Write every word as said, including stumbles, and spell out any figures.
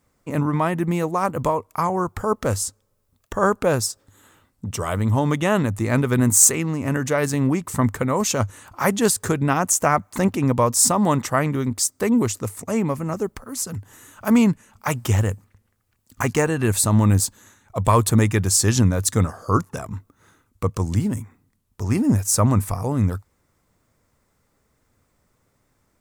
and reminded me a lot about our purpose. Purpose. Driving home again at the end of an insanely energizing week from Kenosha, I just could not stop thinking about someone trying to extinguish the flame of another person. I mean, I get it. I get it if someone is about to make a decision that's going to hurt them. But believing, believing that someone following their